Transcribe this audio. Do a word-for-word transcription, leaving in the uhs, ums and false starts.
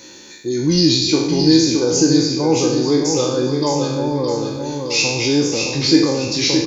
Et oui, j'y suis retourné, c'était assez décevant, j'avouerai que ça a énormément euh, changé, ça a poussé quand même un petit changement.